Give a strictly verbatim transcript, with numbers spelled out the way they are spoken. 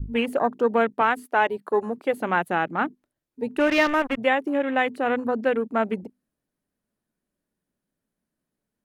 बीस अक्टोबर पाँच तारिकको मुख्य समाचारमा भिक्टोरियामा विद्यार्थीहरूलाई चरणबद्ध रूपमा विद्या